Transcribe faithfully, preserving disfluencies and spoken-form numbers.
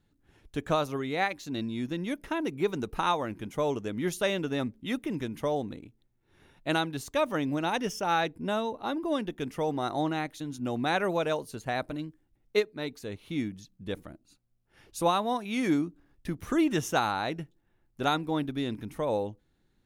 to cause a reaction in you, then you're kind of giving the power and control to them. You're saying to them, you can control me. And I'm discovering when I decide, no, I'm going to control my own actions no matter what else is happening, it makes a huge difference. So I want you to pre-decide that I'm going to be in control.